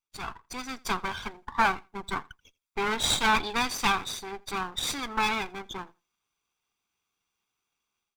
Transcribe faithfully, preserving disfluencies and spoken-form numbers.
走，就是走得很快那种，比如说一个小时走四迈的那种。